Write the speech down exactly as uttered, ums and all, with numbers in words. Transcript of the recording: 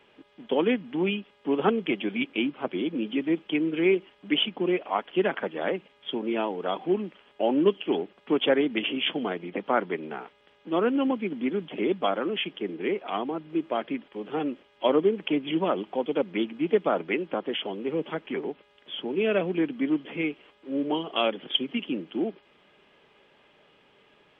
দলের দুই প্রধানকে যদি এইভাবে নিজেদের কেন্দ্রে বেশি করে আটকে রাখা যায়, সোনিয়া ও রাহুল অন্যত্র প্রচারে বেশি সময় দিতে পারবেন না। নরেন্দ্র মোদীর বিরুদ্ধে বারাণসী কেন্দ্রে আম আদমি পার্টির প্রধান অরবিন্দ কেজরিওয়াল কতটা বেগ দিতে পারবেন তাতে সন্দেহ থাকলেও সোনিয়া রাহুলের বিরুদ্ধে উমা আর স্মৃতি কিন্তু